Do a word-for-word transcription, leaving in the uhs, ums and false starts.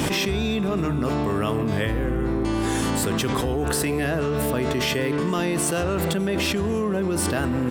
sheen on her nut brown hair. Such a coaxing elf, I had to shake myself to make sure I was standing